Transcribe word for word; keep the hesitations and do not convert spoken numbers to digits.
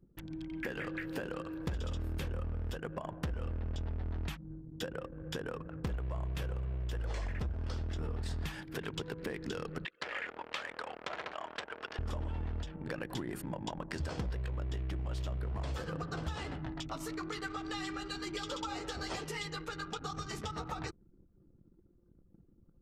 Fed up, fed up, fed up, fed up, fed up, bomb, fed up. Fed up, fed up, fed up, bomb, fed up, fed up, bomb, fed up with the fake love, but the gun in my brain gon' bang on. Fed up with the drama. Gotta grieve for my mama, cause I don't think I'm gonna live too much longer. I'm fed up with the pain. I'm sick of reading my name and any other way that I get tainted. Fed up with all of these motherfuckers.